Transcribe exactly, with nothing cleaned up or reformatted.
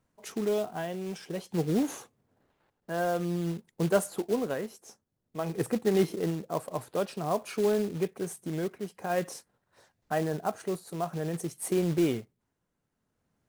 Schule einen schlechten Ruf ähm, und das zu Unrecht. Man, es gibt nämlich in, auf, auf deutschen Hauptschulen gibt es die Möglichkeit, einen Abschluss zu machen, der nennt sich zehn b.